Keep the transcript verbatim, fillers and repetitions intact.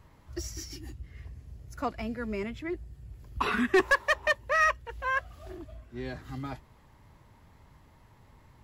It's called anger management. Yeah, I'm a